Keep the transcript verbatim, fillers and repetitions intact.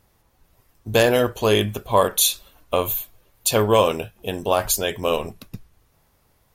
Banner played the part of Tehronne in "Black Snake Moan".